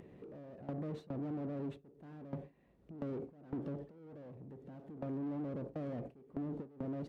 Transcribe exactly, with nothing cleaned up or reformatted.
adesso abbiamo da rispettare le quarantotto ore dettate dall'Unione Europea, che comunque devono essere